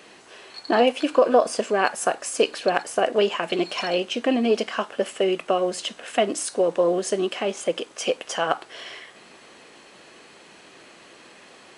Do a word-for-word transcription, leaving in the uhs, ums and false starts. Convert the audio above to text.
Now if you've got lots of rats, like six rats like we have in a cage, you're going to need a couple of food bowls to prevent squabbles and in case they get tipped up.